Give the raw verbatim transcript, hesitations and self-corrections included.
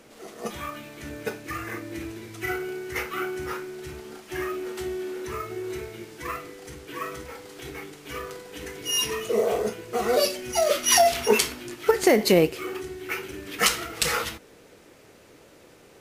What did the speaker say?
What's that, Jake?